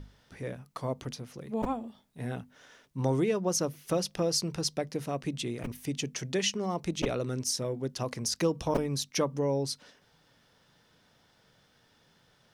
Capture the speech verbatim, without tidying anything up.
here cooperatively. Wow. Yeah. Moria was a first-person perspective R P G and featured traditional R P G elements, so we're talking skill points, job roles.